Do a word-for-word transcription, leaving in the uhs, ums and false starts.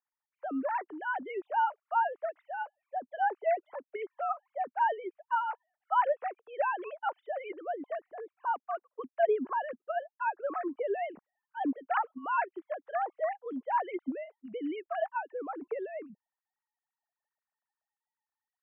सम्राट नादिरशाह फारसक शाह सत्रह से छत्तीस सौ सैतालीस आ फारसक ईरानी अफशरीद वंशक संस्थापक उत्तरी भारत पर आक्रमण केलनि। अंततः मार्च सत्रह से उनचालीस में दिल्ली पर आक्रमण केलनि।